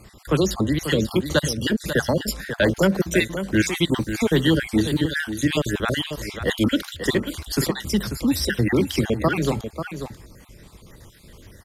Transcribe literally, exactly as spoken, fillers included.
projet sont divisés en deux classes bien différentes, avec d'un côté le film pur et dur avec des univers divers et variés, et de l'autre côté, ce sont des titres plus sérieux qui vont par exemple, par exemple,